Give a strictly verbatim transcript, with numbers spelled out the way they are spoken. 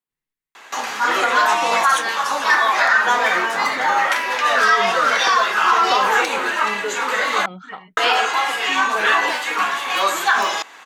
很好。